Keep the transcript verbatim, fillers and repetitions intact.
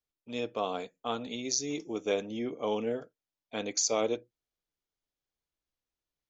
nearby, uneasy with their new owner and excited